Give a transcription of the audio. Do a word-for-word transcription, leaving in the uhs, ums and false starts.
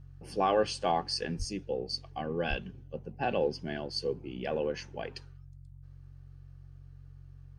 The flower stalks and sepals are red, but the petals may also be yellowish white.